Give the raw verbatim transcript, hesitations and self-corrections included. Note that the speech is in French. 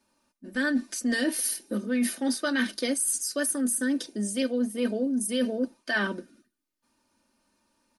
vingt-neuf rue François Marquès, soixante-cinq, zéro zéro zéro Tarbes